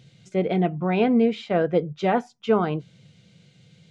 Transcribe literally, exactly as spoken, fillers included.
in a brand new show that just joined